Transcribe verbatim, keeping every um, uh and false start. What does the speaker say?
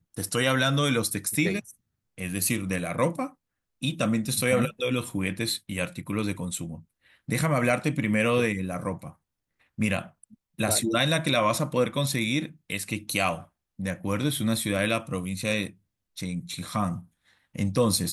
Te estoy hablando de los Ok. textiles, es decir, de la ropa, y también te estoy Ujú. hablando de los juguetes y artículos de consumo. Déjame hablarte primero Ok. de la ropa. Mira, la Vale. ciudad en la que la vas a poder conseguir es Quequiao, ¿de acuerdo? Es una ciudad de la provincia de Chenchihan. Entonces,